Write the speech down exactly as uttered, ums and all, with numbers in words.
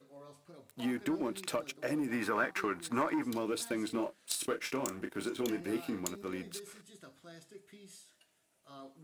you don't want to touch any of these electrodes, not even while this thing's not switched on, because it's only baking one of the leads. This is just a plastic piece. Uh,